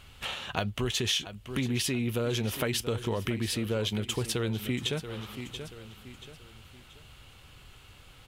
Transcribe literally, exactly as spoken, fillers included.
a British B B C version of Facebook or a B B C version of Twitter in the future.